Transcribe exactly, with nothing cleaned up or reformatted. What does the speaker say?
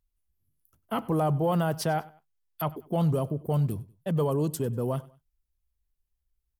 Apụl abụọ na-acha akwụkwọ ndụ akwụkwọ ndụ ebewara otu ebewa.